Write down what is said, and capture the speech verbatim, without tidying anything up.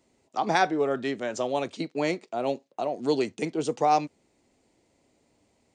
I'm happy with our defense. I want to keep Wink. I don't I don't really think there's a problem.